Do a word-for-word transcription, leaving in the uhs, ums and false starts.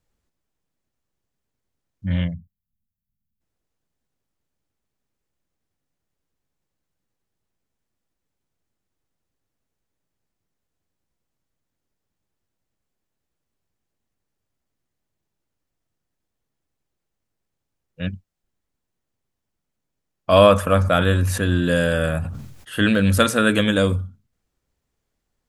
امم. اه اتفرجت عليه الس- ال- الفيلم المسلسل ده جميل قوي.